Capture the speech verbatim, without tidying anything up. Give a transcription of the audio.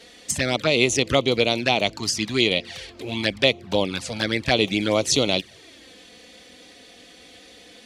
sistema paese proprio per andare a costituire un backbone fondamentale di innovazione